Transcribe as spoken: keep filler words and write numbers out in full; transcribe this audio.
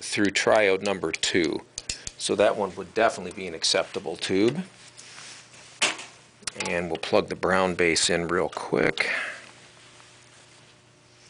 through triode number two. So that one would definitely be an acceptable tube. And we'll plug the brown base in real quick.